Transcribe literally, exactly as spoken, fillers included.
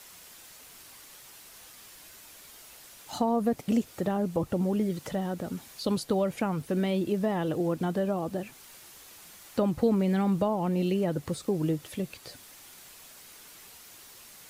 Havet glittrar bortom olivträden som står framför mig i välordnade rader. De påminner om barn i led på skolutflykt.